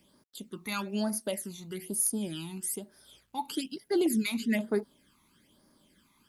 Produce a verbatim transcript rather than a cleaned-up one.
tipo, tem alguma espécie de deficiência, o que, infelizmente, né, foi